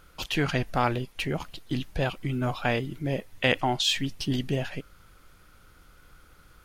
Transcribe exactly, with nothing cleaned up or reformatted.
Torturé par les Turcs, il perd une oreille mais est ensuite libéré.